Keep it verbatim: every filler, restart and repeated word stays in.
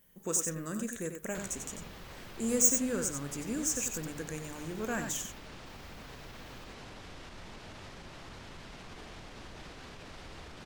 после многих лет практики, и я серьезно удивился, что не догонял его раньше.